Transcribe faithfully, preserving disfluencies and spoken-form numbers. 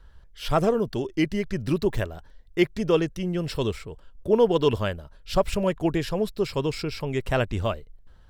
সাধারণত এটি একটি দ্রুত খেলা। একটি দলে তিন জন সদস্য। কোনও বদল হয় না। সবসময় কোর্টে সমস্ত সদস্যের সঙ্গে খেলাটি হয়।